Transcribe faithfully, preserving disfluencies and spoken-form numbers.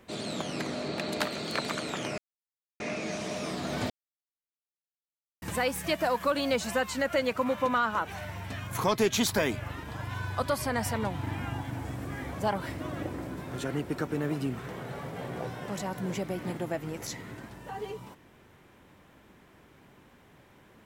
Zajistěte okolí, než začnete někomu pomáhat. Vchod je čistý. O to se ne se mnou. Za roh. Žádný pick-upy nevidím. Pořád může být někdo vevnitř.